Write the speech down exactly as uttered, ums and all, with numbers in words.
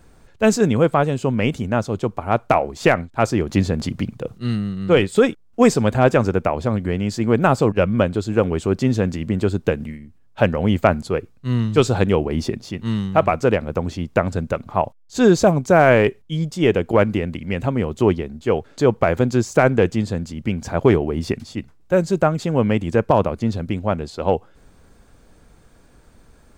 但是你会发现说媒体那时候就把它导向他是有精神疾病的，嗯，对，所以为什么他这样子的导向的原因是因为那时候人们就是认为说精神疾病就是等于很容易犯罪，嗯，就是很有危险性，嗯，他把这两个东西当成等号。事实上在医界的观点里面，他们有做研究，只有 百分之三 的精神疾病才会有危险性，但是当新闻媒体在报道精神病患的时候，